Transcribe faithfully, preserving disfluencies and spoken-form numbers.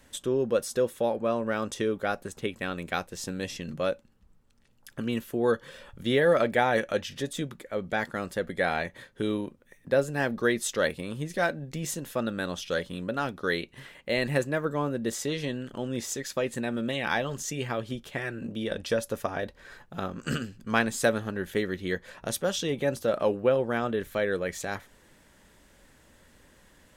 stool, but still fought well in round two, got this takedown and got the submission. But I mean, for Vieira, a guy, a jiu-jitsu background type of guy who doesn't have great striking. He's got decent fundamental striking, but not great, and has never gone the decision, only six fights in M M A. I don't see how he can be a justified um, minus seven hundred favorite here, especially against a, a well-rounded fighter like Safar.